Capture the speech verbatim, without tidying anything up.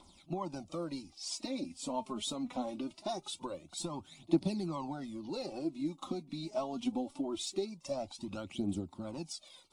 More than thirty states offer some kind of tax break, so depending on where you live, you could be eligible for state tax deductions or credits.